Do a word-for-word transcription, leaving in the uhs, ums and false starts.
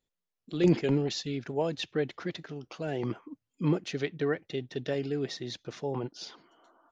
"Lincoln" received widespread critical acclaim, much of it directed to Day-Lewis's performance.